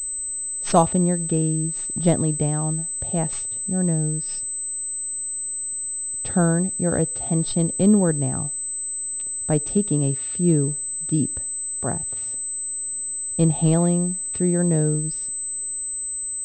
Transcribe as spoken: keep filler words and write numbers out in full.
Soften your gaze gently down past your nose. Turn your attention inward now by taking a few deep breaths. Inhaling through your nose